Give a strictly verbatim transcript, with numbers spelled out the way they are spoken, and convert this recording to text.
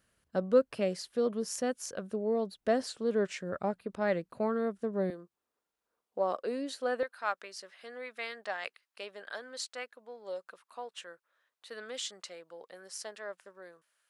A bookcase filled with sets of the world's best literature occupied a corner of the room, while oozed leather copies of Henry Van Dyke gave an unmistakable look of culture to the mission table in the center of the room.